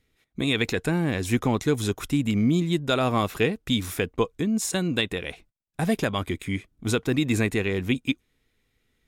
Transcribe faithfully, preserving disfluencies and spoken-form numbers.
Mais avec le temps, à ce vieux compte-là vous a coûté des milliers de dollars en frais, puis vous ne faites pas une scène d'intérêt. Avec la banque Q, vous obtenez des intérêts élevés et